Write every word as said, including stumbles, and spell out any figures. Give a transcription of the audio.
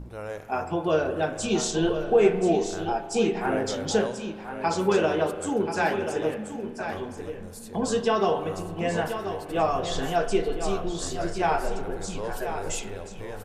啊，通过让祭司会幕啊祭坛而成圣，他是为了要住在以色列人当中。同时教导我们今天呢，要神要借着基督十字架的这个祭坛来流血。